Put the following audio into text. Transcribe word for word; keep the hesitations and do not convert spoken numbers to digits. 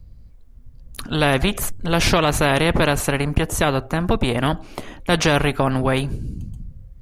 Levitz lasciò la serie per essere rimpiazzato a tempo pieno da Gerry Conway.